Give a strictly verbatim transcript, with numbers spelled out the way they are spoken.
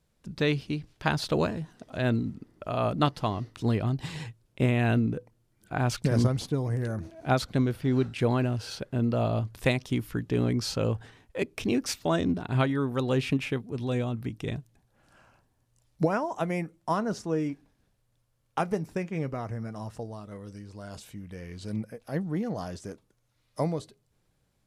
the day he passed away, and uh, not Tom, Leon, and asked yes, him. Yes, I'm still here. Asked him if he would join us, and uh, thank you for doing so. Uh, can you explain how your relationship with Leon began? Well, I mean, honestly, I've been thinking about him an awful lot over these last few days, and I realized that almost